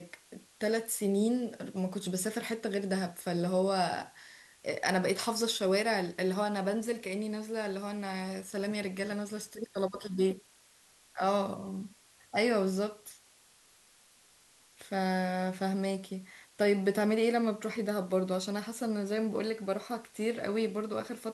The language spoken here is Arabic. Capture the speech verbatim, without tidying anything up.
ثلاث سنين ما كنتش بسافر حتة غير دهب، فاللي هو انا بقيت حافظة الشوارع، اللي هو انا بنزل كأني نازلة، اللي هو انا سلام يا رجالة نازلة اشتري طلبات البيت. اه ايوه بالظبط. ف... فهماكي. طيب بتعملي ايه لما بتروحي دهب برضو؟ عشان انا حاسه ان زي ما بقولك بروحها كتير قوي برضو اخر فتره.